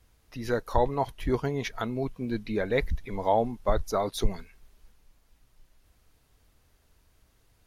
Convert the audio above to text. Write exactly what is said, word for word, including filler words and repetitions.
Dieser kaum noch thüringisch anmutende Dialekt im Raum Bad Salzungen.